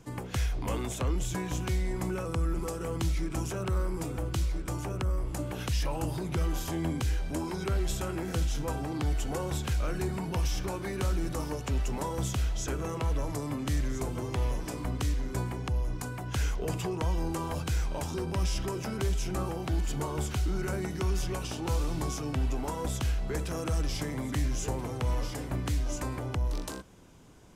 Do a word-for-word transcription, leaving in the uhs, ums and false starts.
من sensizliyim ölmərəm ki dözərəm. Şahı gəlsin bu ürək səni heç vaxt unutmaz. Əlim başqa bir əli daha tutmaz. Sevən adamın bir yolu var. Otur ağla, axı başqa cür heç nə ovutmaz. Ürək göz yaşlarımızı udmaz. Betər hər şeyin bir sonu var.